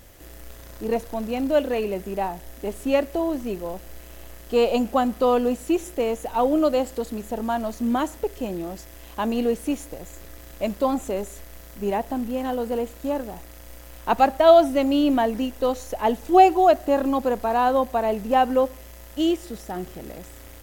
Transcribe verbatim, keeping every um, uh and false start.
Y respondiendo el rey les dirá, de cierto os digo, que en cuanto lo hiciste a uno de estos mis hermanos más pequeños, a mí lo hiciste. Entonces dirá también a los de la izquierda, apartaos de mí, malditos, al fuego eterno preparado para el diablo y sus ángeles.